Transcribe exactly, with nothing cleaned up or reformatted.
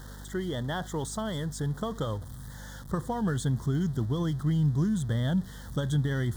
History and natural science in Cocoa. Performers include the Willie Green Blues Band, legendary